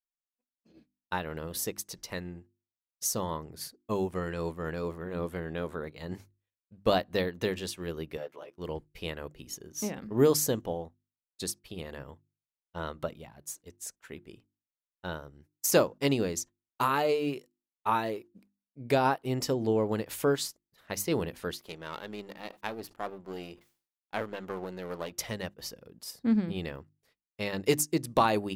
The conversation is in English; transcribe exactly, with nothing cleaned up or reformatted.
I don't know, six to ten songs over and over and over and over and over again. But they're they're just really good, like little piano pieces. Yeah. Real simple, just piano. Um, but yeah, it's it's creepy. Um, so anyways, I I got into lore when it first, I say when it first came out. I mean, I, I was probably, I remember when there were like ten episodes, mm-hmm. you know, and it's it's bi-weekly.